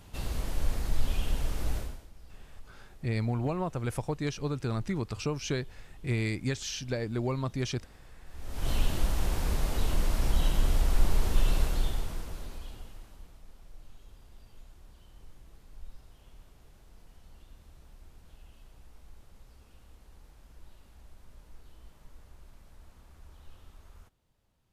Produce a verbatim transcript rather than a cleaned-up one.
מול וולמרט, אבל לפחות יש עוד אלטרנטיבות. תחשוב שיש, לוולמרט יש את...